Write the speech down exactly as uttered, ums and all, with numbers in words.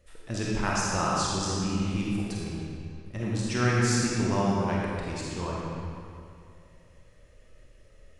as it passed thus, was indeed hateful to me, and it was during sleep alone that I could taste joy.